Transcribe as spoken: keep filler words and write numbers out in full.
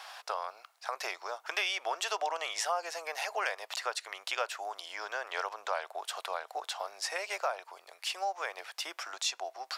상태이고요. 근데 이 뭔지도 모르는 이상하게 생긴 해골 엔에프티가 지금 인기가 좋은 이유는 여러분도 알고 저도 알고 전 세계가 알고 있는 킹 오브 엔에프티 블루칩 오브